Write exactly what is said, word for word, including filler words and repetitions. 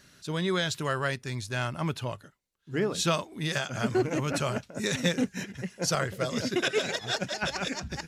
So when you ask, do I write things down? I'm a talker. Really? So, yeah, I'm, I'm a talker. Yeah. Sorry, fellas.